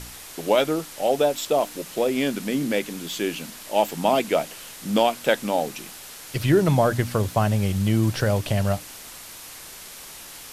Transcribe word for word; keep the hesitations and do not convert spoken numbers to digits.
The weather, all that stuff will play into me making a decision off of my gut, not technology. If you're in the market for finding a new trail camera,